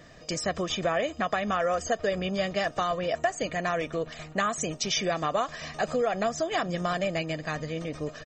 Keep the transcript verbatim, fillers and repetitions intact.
တင်ဆက်ဖို့ရှိပါတယ်နောက်ပိုင်းမှာတော့ဆက်သွယ်မေးမြန်းခန်းအပါအဝင်အပတ်စဉ်ကဏ္ဍတွေကိုနားဆင်ကြည့်ရှုရမှာပါအခုတော့နောက်ဆုံးရမြန်မာနဲ့နိုင်ငံတကာသတင်းတွေကို